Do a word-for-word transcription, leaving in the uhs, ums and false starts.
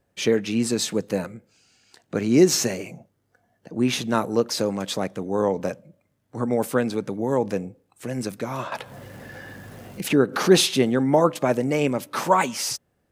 share Jesus with them. But he is saying that we should not look so much like the world, that we're more friends with the world than friends of God. If you're a Christian, you're marked by the name of Christ.